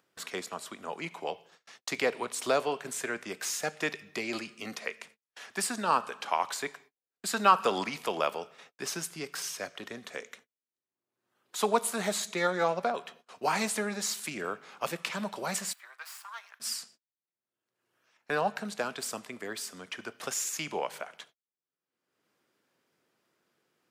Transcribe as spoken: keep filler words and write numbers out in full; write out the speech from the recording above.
this case not sweet, no equal, to get what's level considered the accepted daily intake. This is not the toxic, this is not the lethal level, this is the accepted intake. So what's the hysteria all about? Why is there this fear of a chemical? Why is this fear of the science? And it all comes down to something very similar to the placebo effect.